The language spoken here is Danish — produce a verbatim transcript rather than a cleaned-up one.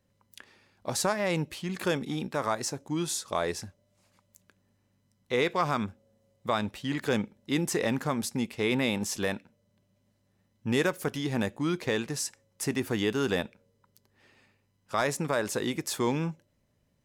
Og så er en pilgrim en, der rejser Guds rejse. Abraham var en pilgrim indtil ankomsten i Kanaans land, netop fordi han af Gud kaldtes til det forjættede land. Rejsen var altså ikke tvungen,